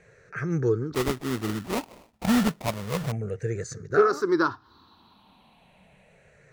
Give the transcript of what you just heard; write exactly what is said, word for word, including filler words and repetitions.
한 분 전화통화 돌리고 한국 발언을 선물로 드리겠습니다. 그렇습니다.